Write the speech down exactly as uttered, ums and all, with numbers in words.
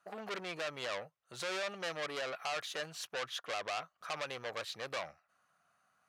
खुंगुरनि गामियाव जयन memorial arts and sports क्लाबआ खामानि मावगासिनो दं।